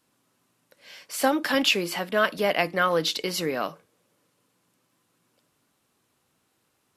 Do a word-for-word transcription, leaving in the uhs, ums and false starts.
Some countries have not yet acknowledged Israel.